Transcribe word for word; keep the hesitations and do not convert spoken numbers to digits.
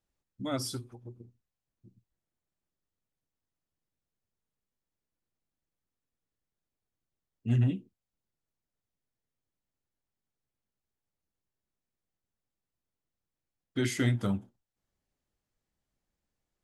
Mas, uhum. Fechou então.